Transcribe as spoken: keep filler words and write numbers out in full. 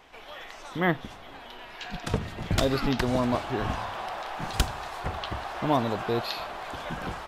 Come here. I just need to warm up here. Come on, little bitch.